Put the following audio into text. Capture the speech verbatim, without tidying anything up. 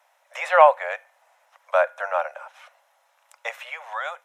These are all good, but they're not enough. If you root